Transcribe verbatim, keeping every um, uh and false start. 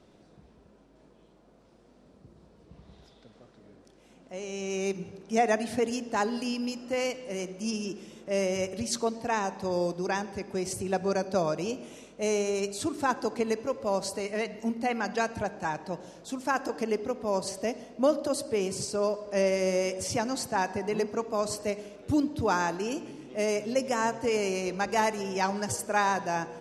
Eh, che era riferita al limite eh, di, eh, riscontrato durante questi laboratori eh, sul fatto che le proposte, eh, un tema già trattato, sul fatto che le proposte molto spesso eh, siano state delle proposte puntuali eh, legate magari a una strada